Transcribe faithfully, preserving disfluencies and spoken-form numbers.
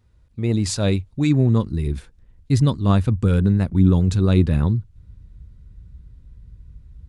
Merely say, "We will not live." Is not life a burden that we long to lay down?